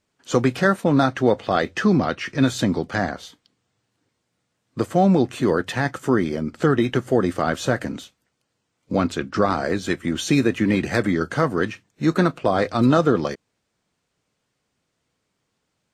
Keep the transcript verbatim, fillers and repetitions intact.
so be careful not to apply too much in a single pass. The foam will cure tack-free in thirty to forty-five seconds. Once it dries, if you see that you need heavier coverage, you can apply another layer.